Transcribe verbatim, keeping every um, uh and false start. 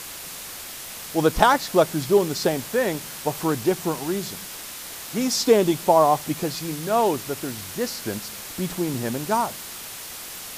Well, the tax collector is doing the same thing, but for a different reason. He's standing far off because he knows that there's distance between him and God.